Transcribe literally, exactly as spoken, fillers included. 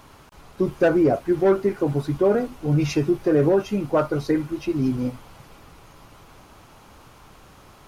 Tuttavia, più volte il compositore unisce tutte le voci in quattro semplici linee.